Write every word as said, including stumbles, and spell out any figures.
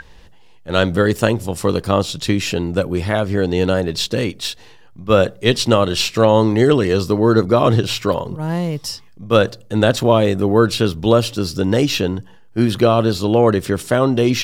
And I'm very thankful for the Constitution that we have here in the United States. But it's not as strong nearly as the Word of God is strong. Right. But, and that's why the Word says, blessed is the nation whose God is the Lord. If your foundation